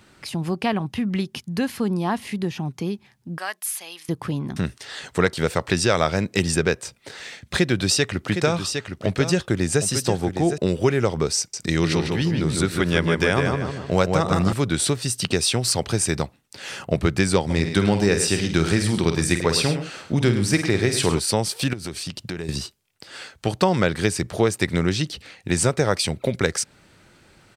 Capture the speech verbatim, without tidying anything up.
L'action vocale en public d'Euphonia fut de chanter « God Save the Queen ». Hum. Voilà qui va faire plaisir à la reine Elisabeth. Près de deux siècles plus Près tard, de siècles plus on peut tard, dire que les assistants vocaux les... ont rôlé leur boss. Et aujourd'hui, aujourd'hui nos Euphonia modernes, modernes ont atteint un niveau de sophistication sans précédent. On peut désormais demander à Siri de résoudre des équations ou de nous éclairer sur le sens philosophique de la vie. Pourtant, malgré ces prouesses technologiques, les interactions complexes